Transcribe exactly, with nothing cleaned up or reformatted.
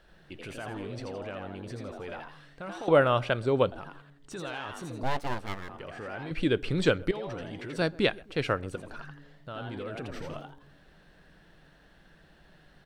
只在乎赢球这样的明星的回答。但是后边呢，詹姆斯又问他，近来啊，字母哥表示 M V P 的评选标准一直在变，这事儿你怎么看？那恩比德是这么说的。